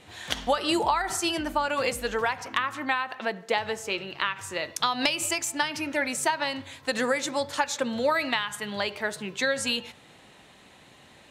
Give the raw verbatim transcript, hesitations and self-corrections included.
What you are seeing in the photo is the direct aftermath of a devastating accident. On May sixth, nineteen thirty-seven, the dirigible touched a mooring mast in Lakehurst, New Jersey.